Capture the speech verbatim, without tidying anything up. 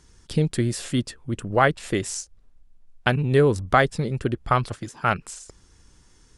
came to his feet with white face and nails biting into the palms of his hands.